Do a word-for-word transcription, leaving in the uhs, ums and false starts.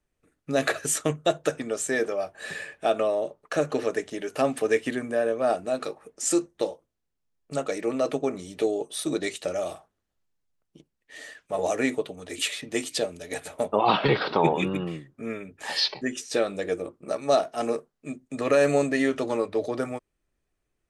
なんかそのあたりの制度は、あの、確保できる、担保できるんであれば、なんかスッと、なんかいろんなところに移動すぐできたら、まあ悪いこともでき、できちゃうんだけど、悪いことも、うん。うん、確かに。できちゃうんだけど、なまあ、あの、ドラえもんで言うとこのどこでも